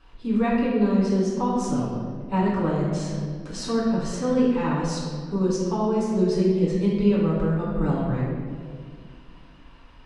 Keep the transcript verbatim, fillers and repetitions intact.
He recognizes also, at a glance, the sort of silly ass who is always losing his India rubber umbrella ring.